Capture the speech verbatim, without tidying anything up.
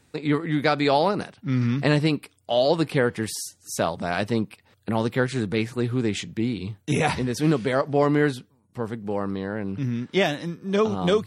You you got to be all in it. Mm-hmm. And I think all the characters sell that. I think, and all the characters are basically who they should be. Yeah. In this, you know, Boromir's perfect Boromir, and mm-hmm. yeah, and no um, no